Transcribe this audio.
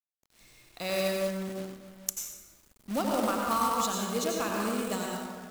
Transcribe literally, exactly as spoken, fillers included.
Euh, moi, pour ma part, j'en ai déjà parlé dans